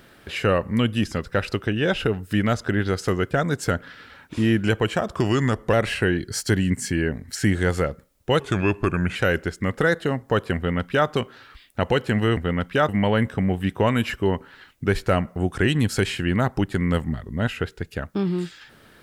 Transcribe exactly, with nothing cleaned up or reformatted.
Що, ну, дійсно, така штука є, що війна, скоріш за все, затягнеться. І для початку ви на першій сторінці всіх газет. Потім ви переміщаєтесь на третю, потім ви на п'яту, а потім ви, ви на п'яту в маленькому віконечку, десь там в Україні все ще війна, Путін не вмер. Знаєш, щось таке. Угу.